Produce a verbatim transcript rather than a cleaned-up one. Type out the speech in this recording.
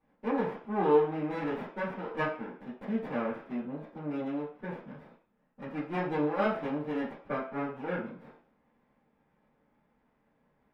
In the school, we made a special effort to teach our students the meaning of Christmas and to give them lessons in its proper observance.